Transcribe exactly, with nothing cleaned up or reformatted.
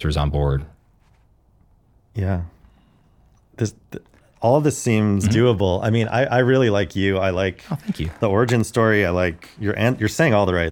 on board. Yeah. This, th- all of this seems mm-hmm. doable. I mean, I, I really like you. I like oh, thank you. The origin story. I like, you're, an- you're saying all the right